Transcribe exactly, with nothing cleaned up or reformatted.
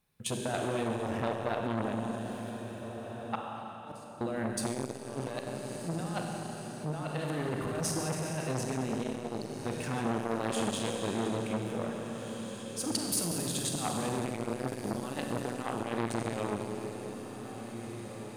which that way will help that moment. I learn too that not, not every request like that is going to yield the kind of relationship that you're looking for. Sometimes somebody's just not ready to go there. They want it, but they're not ready to go